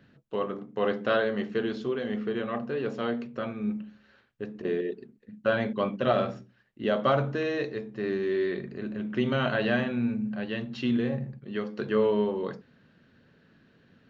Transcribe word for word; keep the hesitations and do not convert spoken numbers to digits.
por, por estar hemisferio sur, hemisferio norte, ya sabes que están, este, están encontradas. Y aparte, este, el, el clima allá en, allá en Chile, yo, est- yo